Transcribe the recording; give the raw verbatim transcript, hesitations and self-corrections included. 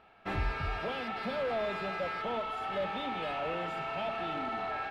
Quinteros in the box, Slovenia is happy.